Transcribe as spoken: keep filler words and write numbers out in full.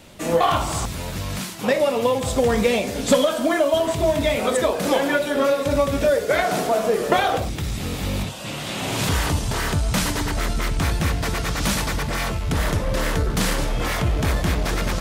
They want a low-scoring game. So let's win a low-scoring game. Let's go. Come on. Let's go to three. Brother.